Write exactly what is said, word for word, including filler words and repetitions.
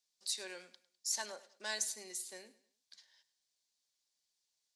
Atıyorum sen Mersinlisin.